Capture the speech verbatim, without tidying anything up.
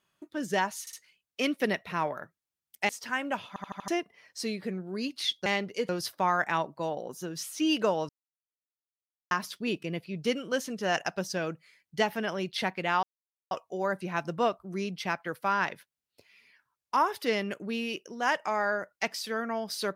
possess infinite power. It's time to harness it so you can reach and those far out goals, those C goals last week. And if you didn't listen to that episode, definitely check it out. Or if you have the book, read chapter five. Often we let our external circumstances